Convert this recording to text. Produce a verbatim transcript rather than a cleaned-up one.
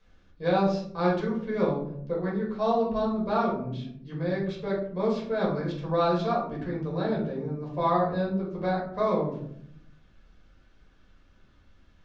Yes, I do feel that when you call upon the Bowdens you may expect most families to rise up between the landing and the far end of the back cove."